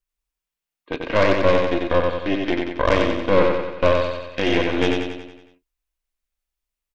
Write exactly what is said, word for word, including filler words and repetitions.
The tripod is not sweeping fine dirt, dust, hail, and